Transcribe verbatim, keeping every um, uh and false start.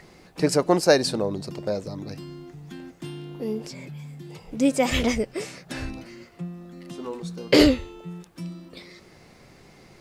ठीक छ कुन शायरी सुनाउनुहुन्छ तपाई आज हामीलाई हुन्छ दुई चारवटा सुनाउनुस् त